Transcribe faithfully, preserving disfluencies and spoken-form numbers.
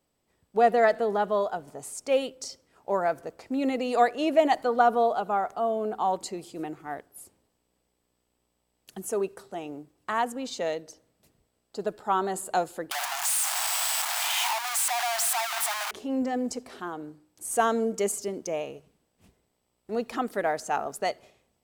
whether at the level of the state or of the community, or even at the level of our own all too human hearts. And so we cling, as we should, to the promise of forgiveness. And we set our sights on the kingdom to come, some distant day. And we comfort ourselves that